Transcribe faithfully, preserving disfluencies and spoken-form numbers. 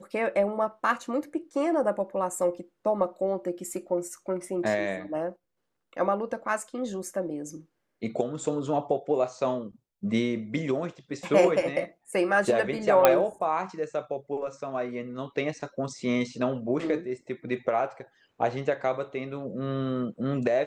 porque é uma parte muito pequena da população que toma conta e que se cons- conscientiza, É, né? É uma luta quase que injusta mesmo. e como somos uma população de bilhões de pessoas, né? Você Se imagina a gente, se a bilhões. maior parte dessa população aí não tem essa consciência, não busca Sim. ter esse tipo de prática, a gente acaba tendo um, um déficit